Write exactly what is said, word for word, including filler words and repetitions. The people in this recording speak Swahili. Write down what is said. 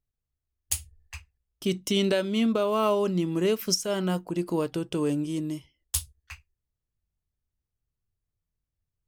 Kitinda mimba wao ni mrefu sana kuliko watoto wengine.